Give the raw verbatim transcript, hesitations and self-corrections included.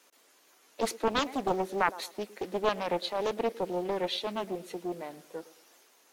Esponenti dello slapstick divennero celebri per le loro scene di inseguimento.